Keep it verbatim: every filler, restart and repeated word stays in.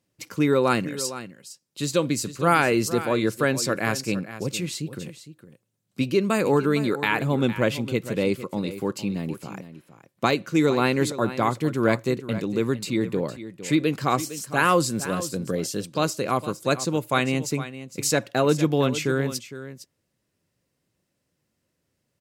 clear aligners. Clear aligners. Just don't be surprised, don't be surprised if all your friends start, your friends asking, start asking, what's your secret? What's your secret? Begin by Begin ordering by your ordering at-home impression, at-home kit today for only fourteen ninety-five. Byte Clear Aligners are doctor-directed and delivered to your door. Treatment costs thousands less than braces, plus they offer flexible financing, accept eligible insurance,